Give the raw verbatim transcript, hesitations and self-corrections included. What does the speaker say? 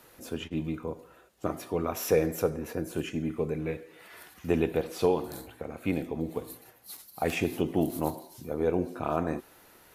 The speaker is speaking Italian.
senso civico, anzi con l'assenza di senso civico delle, delle persone, perché alla fine comunque hai scelto tu, no? Di avere un cane.